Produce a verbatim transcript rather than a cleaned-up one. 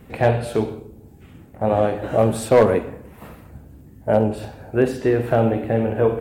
cancel, and I, I'm sorry. And this dear family came and helped